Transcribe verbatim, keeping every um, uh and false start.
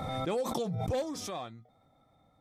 Daar word ik gewoon boos aan.